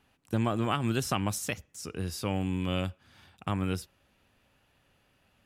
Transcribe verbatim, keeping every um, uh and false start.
De, de använder samma sätt som uh, användes